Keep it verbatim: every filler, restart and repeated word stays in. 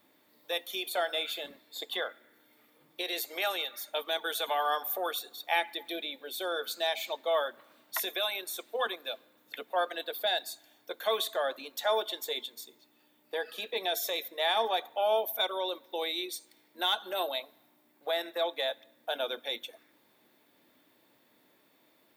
that keeps our nation secure. It is millions of members of our armed forces, active duty, reserves, National Guard, civilians supporting them, the Department of Defense, the Coast Guard, the intelligence agencies. They're keeping us safe now, like all federal employees, not knowing when they'll get another paycheck.